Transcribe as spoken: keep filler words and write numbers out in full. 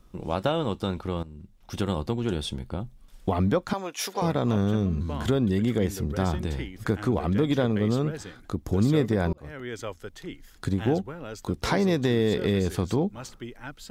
와닿은 어떤 그런 구절은 어떤 구절이었습니까? 완벽함을 추구하라는 그런 얘기가 있습니다. 네. 그러니까 그 완벽이라는 거는 그 본인에 대한 것, 그리고 그 타인에 대해서도